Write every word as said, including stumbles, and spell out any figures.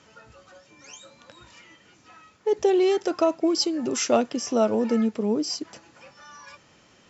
Это лето как осень, душа кислорода не просит.